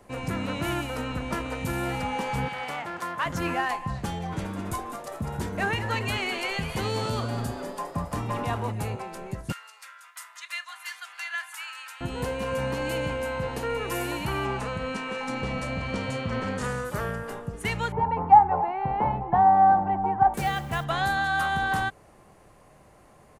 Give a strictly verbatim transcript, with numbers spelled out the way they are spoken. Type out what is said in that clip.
Adiante, eu reconheço que me aborreço de ver você sofrer assim. Se você me quer, meu bem, não precisa se acabar.